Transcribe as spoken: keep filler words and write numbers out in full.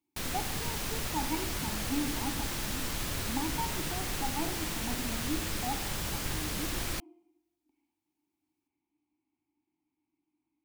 बच्चे उसकी पढ़ाई समझे ना समझे, माता पिता पढ़ाई को समझने की और